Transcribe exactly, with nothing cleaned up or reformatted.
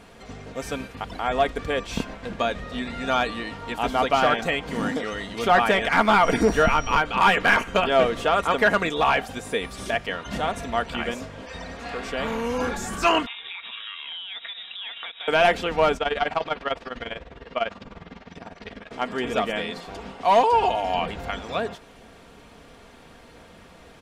Listen, I, I like the pitch, but you, you're not. You're, if this was like buying. Shark Tank, you were. You were. You Shark Tank, I'm out. You're. I'm. I'm. I am out. Yo, shout out to I don't care how many lives this saves. Back air. Shout out to Mark Cuban. Nice. Crochet. That actually was. I, I held my breath for a minute, but God damn it, I'm breathing again. Stage. Oh, he found the ledge.